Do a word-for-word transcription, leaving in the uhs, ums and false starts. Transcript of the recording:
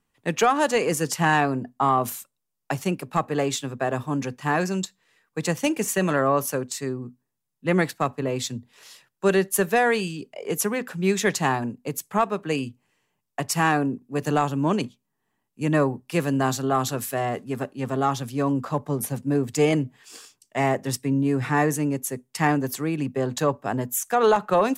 Now, Drogheda is a town of, I think, a population of about one hundred thousand, which I think is similar also to Limerick's population. But it's a very, it's a real commuter town. It's probably a town with a lot of money, you know, given that a lot of, uh, you've, you have a lot of young couples have moved in. Uh, there's been new housing. It's a town that's really built up and it's got a lot going